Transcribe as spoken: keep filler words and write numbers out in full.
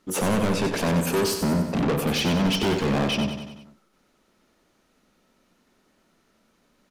Zahlreiche kleine Fürsten, die über verschiedene Städte herrschen.